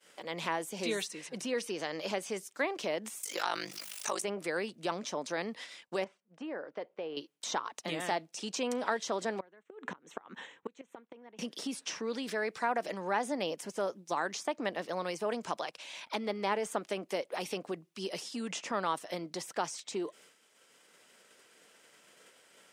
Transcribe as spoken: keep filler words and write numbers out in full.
and has his deer season. Deer season has his grandkids um, posing very young children with deer that they shot and yeah. said, teaching our children where their food comes from, which is something that I think he's truly very proud of and resonates with a large segment of Illinois' voting public. And then that is something that I think would be a huge turnoff and disgust to